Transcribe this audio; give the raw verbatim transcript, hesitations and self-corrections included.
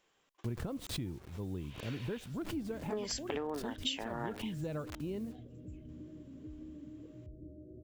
when it comes to the league. I mean, there's rookies that have rookies that are in